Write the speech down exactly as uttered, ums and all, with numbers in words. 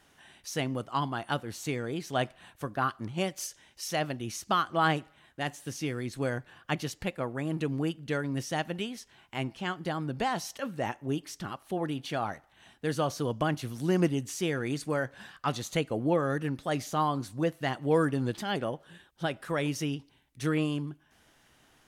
Same with all my other series, like Forgotten Hits, seventies Spotlight. That's the series where I just pick a random week during the seventies and count down the best of that week's top forty chart. There's also a bunch of limited series where I'll just take a word and play songs with that word in the title, like Crazy, Dream,